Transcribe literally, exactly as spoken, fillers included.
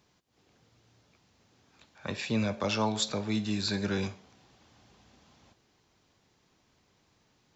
афина пожалуйста выйди из игры